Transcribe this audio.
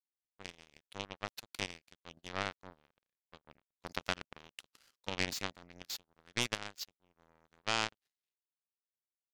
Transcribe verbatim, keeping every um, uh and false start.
eh, todos los gastos que, que conlleva con, con contratar el producto, como viene siendo también el seguro de vida, el seguro de hogar,